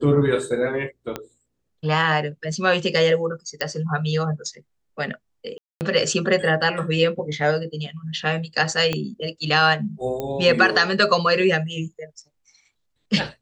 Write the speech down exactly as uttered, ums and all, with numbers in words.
turbios serán estos. Claro, encima viste que hay algunos que se te hacen los amigos, entonces, bueno, eh, siempre, siempre tratarlos bien porque ya veo que tenían una llave en mi casa y alquilaban mi Obvio. departamento como Airbnb, ¿viste? No sé.